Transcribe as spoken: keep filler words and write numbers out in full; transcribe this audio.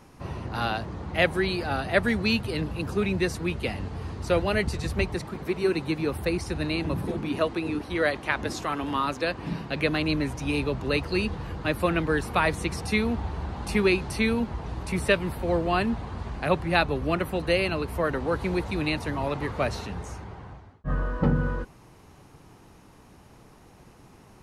uh, every, uh, every week, and including this weekend. So I wanted to just make this quick video to give you a face to the name of who will be helping you here at Capistrano Mazda. Again, my name is Diego Blakely. My phone number is five six two, two eight two, two seven four one. I hope you have a wonderful day, and I look forward to working with you and answering all of your questions.